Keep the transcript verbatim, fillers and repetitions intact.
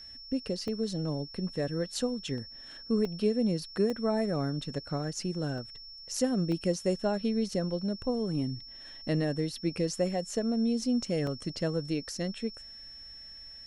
because he was an old Confederate soldier who had given his good right arm to the cause he loved. Some because they thought he resembled Napoleon, and others because they had some amusing tale to tell of the eccentric